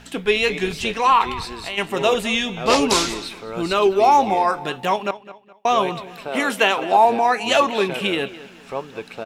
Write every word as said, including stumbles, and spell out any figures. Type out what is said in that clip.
to be a Gucci Glock. And for those of you boomers who know Walmart but don't know phone, here's that Walmart yodeling kid.